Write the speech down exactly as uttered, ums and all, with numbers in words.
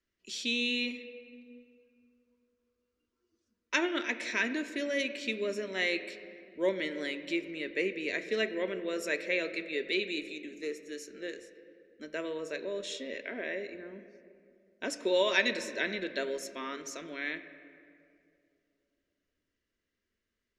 he I don't know, I kind of feel like he wasn't like Roman, like, give me a baby. I feel like Roman was like, hey, I'll give you a baby if you do this, this, and this. And the devil was like, well, shit, all right, you know, that's cool. I need to, I need a devil spawn somewhere.